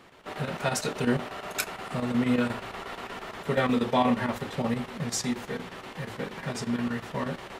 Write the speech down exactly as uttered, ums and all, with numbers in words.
and it passed it through. Uh, let me uh, go down to the bottom half of twenty and see if it if it has a memory for it.